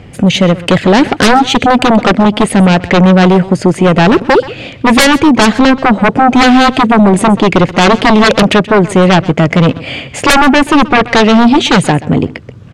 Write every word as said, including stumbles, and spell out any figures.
मुशर्रफ के खिलाफ आईन शिकने के मुकदमे की समाअत करने वाली खुसूसी अदालत ने वजारत दाखिला को हुक्म दिया है कि वो मुलजिम की गिरफ्तारी के लिए इंटरपोल से राबिता करें। इस्लामाबाद से रिपोर्ट कर रहे हैं शहजाद मलिक।